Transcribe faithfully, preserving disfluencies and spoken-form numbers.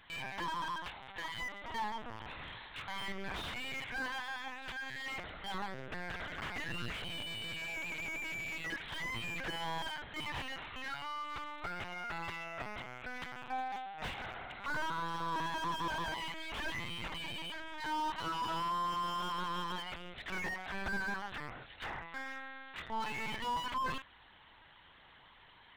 From the seaside thunder you hear the singing of the snow. I'm dreaming of the white ground.